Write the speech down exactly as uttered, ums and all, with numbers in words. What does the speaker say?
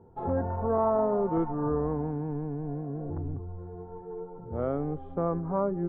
a crowded room, and somehow you